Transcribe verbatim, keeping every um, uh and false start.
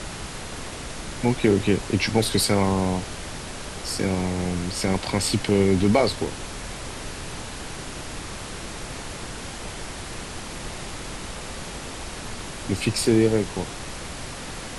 Ok, ok. Et tu penses que c'est un, c'est un, c'est un principe euh, de base, quoi. De fixer les règles, quoi.